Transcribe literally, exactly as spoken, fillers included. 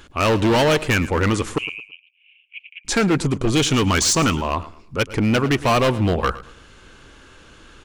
I'll do all I can for him as a friend. Tender to the position of my son-in-law, that can never be thought of more.